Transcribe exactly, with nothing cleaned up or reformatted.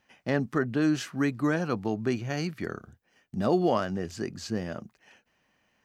and produce regrettable behavior. No one is exempt.